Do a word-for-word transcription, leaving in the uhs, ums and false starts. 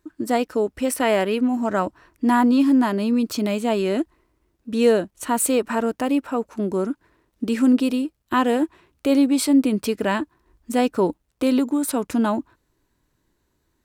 जायखौ फेसायारि महराव नानी होननानै मिन्थिनाय जायो, बियो सासे भारतारि फावखुंगुर, दिहुनगिरि आरो टेलीभिजन दिन्थिग्रा, जायखौ तेलुगु सावथुनआव